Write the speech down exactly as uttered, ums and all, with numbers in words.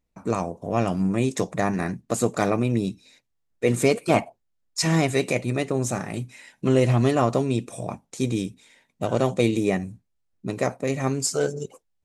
เราเพราะว่าเราไม่จบด้านนั้นประสบการณ์เราไม่มีเป็นเฟสแกดใช่เฟสแกดที่ไม่ตรงสายมันเลยทำให้เราต้องมีพอร์ตที่ดีเราก็ต้องไปเรียนเหมือนกับไปทำเซอร์